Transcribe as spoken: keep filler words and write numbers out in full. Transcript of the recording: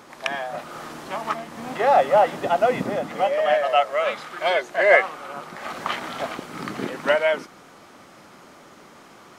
Uh, yeah, yeah, you, I know you did. You went to land on that road. That was good. Hey, Brett, I was